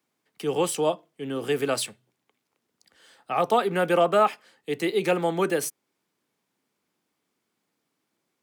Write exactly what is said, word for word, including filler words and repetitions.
qui reçoit une révélation. Ata ibn Abi Rabah était également modeste.